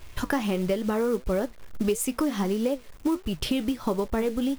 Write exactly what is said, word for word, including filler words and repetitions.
থকা হেণ্ডেলবাৰৰ ওপৰত বেছিকৈ হালিলে মোৰ পিঠিৰ বিষ হ'ব পাৰে বুলি